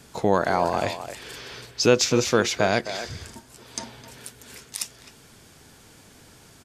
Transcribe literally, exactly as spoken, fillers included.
core ally. So that's for the first pack.